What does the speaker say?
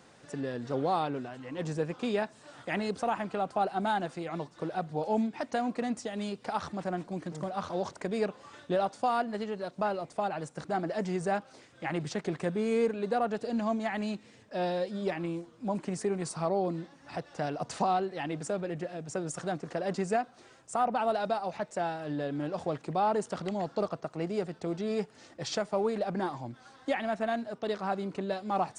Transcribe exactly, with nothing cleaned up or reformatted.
الجوال ولا يعني اجهزه ذكيه، يعني بصراحه يمكن الاطفال امانه في عنق كل اب وام، حتى ممكن انت يعني كاخ مثلا ممكن تكون اخ او اخت كبير للاطفال، نتيجه اقبال الاطفال على استخدام الاجهزه يعني بشكل كبير، لدرجه انهم يعني آه يعني ممكن يصيرون يسهرون حتى الاطفال يعني بسبب بسبب استخدام تلك الاجهزه. صار بعض الاباء او حتى من الاخوه الكبار يستخدمون الطرق التقليديه في التوجيه الشفوي لابنائهم، يعني مثلا الطريقه هذه يمكن ما راح